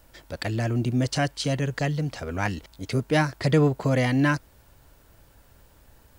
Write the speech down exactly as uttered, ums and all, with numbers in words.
በቀላሉ እንዲመቻች ያደርጋልም ተብሏል። ኢትዮጵያ ከደቡብ ኮሪያና